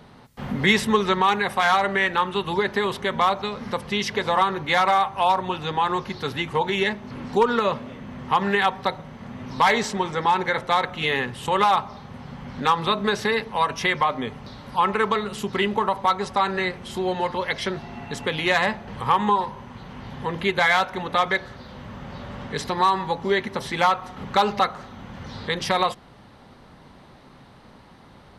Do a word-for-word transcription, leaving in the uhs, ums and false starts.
बीस मुल्ज़मान F I R में नामजद हुए थे। उसके बाद तफ्तीश के दौरान ग्यारह और मुल्ज़मानों की तस्दीक हो गई है। कुल हमने अब तक बाईस मुल्ज़मान गिरफ्तार किए हैं, सोलह नामजद में से और छः बाद में। Honourable supreme court of Pakistan ने सुओ मोटो एक्शन इस पर लिया है। हम उनकी हिदायत के मुताबिक इस तमाम वक़ूए की तफसीलात कल तक इंशाअल्लाह